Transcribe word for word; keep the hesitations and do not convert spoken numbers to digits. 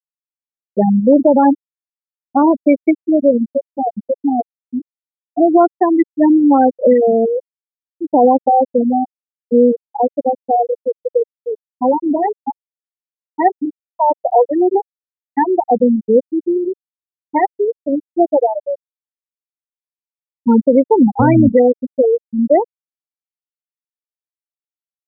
Yani burada ben aa teşekkür ederim. Çok sağ olun. Çok sağ olun. Ama bu akşam bir planım var. Ee, İnşallah daha sonra e, arkadaşlarla teşekkür ederim. Falan derken hem bir saatte alıyorum hem de adamı görüyorum. Her şeyi sonuçuna kadar veriyorum. Anlatabiliyor muyum? Aynı cevap içerisinde